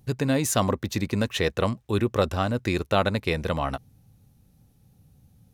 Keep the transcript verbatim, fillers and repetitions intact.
ത്തിനായി സമർപ്പിച്ചിരിക്കുന്ന ക്ഷേത്രം ഒരു പ്രധാന തീർത്ഥാടന കേന്ദ്രമാണ്.